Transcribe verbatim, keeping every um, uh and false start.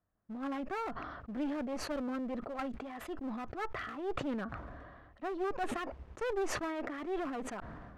मलाई त बृहदेश्वर मन्दिरको ऐतिहासिक महत्त्व थाहै थिएन र यो त साँच्चै विस्मयकारी रहेछ।